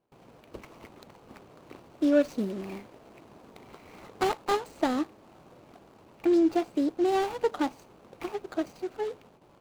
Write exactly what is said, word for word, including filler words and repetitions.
Yorcina. Uh, Elsa? I mean, Jessie, may I have a question? I have a question for you.